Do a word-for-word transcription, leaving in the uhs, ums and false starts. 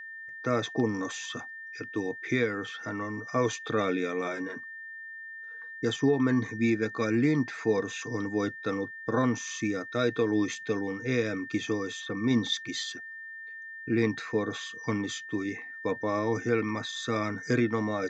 taas kunnossa. Ja tuo Pierce, hän on australialainen. Ja Suomen Viveka Lindfors on voittanut pronssia taitoluistelun E M-kisoissa Minskissä. Lindfors onnistui vapaa-ohjelmassaan erinomaisesti